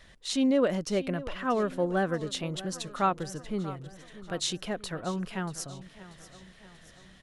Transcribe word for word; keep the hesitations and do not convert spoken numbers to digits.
She knew it had taken a powerful lever to change Mister Cropper's opinion, but she kept her own counsel.